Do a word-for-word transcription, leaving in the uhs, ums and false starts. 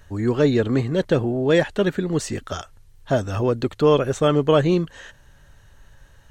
ويغير مهنته ويحترف الموسيقى. هذا هو الدكتور عصام إبراهيم